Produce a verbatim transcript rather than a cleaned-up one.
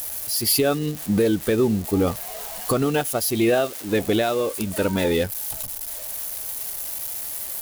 Escisión del pedúnculo, con una facilidad de pelado intermedia.